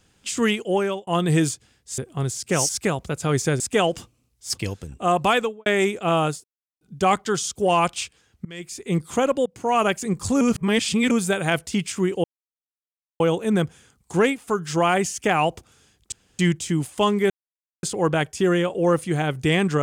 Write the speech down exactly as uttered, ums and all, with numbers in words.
tree oil on his on his scalp. Scalp, that's how he says it. Scalp. Scalping. Uh, by the way, uh, Doctor Squatch makes incredible products, including machines that have tea tree oil in them. Great for dry scalp due to fungus or bacteria, or if you have dandruff.